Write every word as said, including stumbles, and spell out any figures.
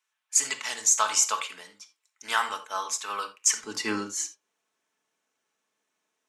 As independent studies document, Neanderthals developed simple tools